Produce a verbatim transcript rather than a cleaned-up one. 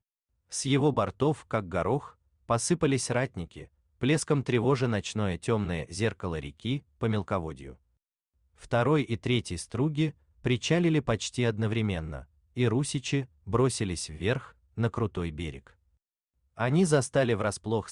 С его бортов, как горох, посыпались ратники, плеском тревожа ночное темное зеркало реки по мелководью. Второй и третий струги причалили почти одновременно, и русичи бросились вверх, на крутой берег. Они застали врасплох